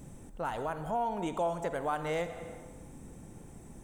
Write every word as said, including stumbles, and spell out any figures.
หลายวันห้องดีกองเจ็ดแปดวันเอง